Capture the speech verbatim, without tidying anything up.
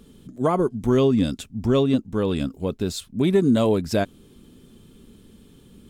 Robert, brilliant, brilliant, brilliant what this, we didn't know exactly